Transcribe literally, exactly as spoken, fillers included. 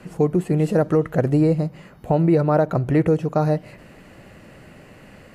Photo signature upload कर दिए हैं। फॉर्म भी हमारा कंप्लीट हो चुका है।